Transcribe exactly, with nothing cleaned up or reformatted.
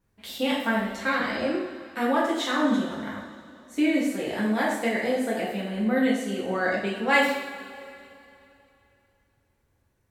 Can't find the time, I want to challenge you on that. Seriously, unless there is like a family emergency or a big life